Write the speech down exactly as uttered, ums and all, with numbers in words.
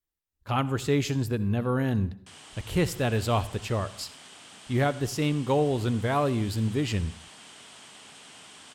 Conversations that never end. A kiss that is off the charts. You have the same goals and values and vision.